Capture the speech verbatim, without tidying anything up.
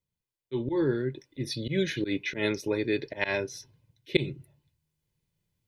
The word is usually translated as "king".